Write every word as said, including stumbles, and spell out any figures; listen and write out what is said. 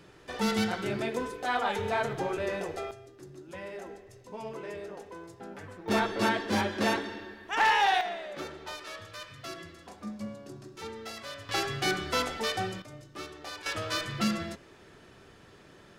También me gusta bailar bolero, bolero, bolero, guapachacha. ¡Hey!